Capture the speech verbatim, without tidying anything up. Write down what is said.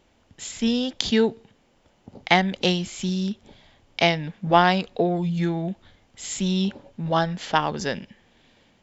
C Cube M A C and Y O U C one thousand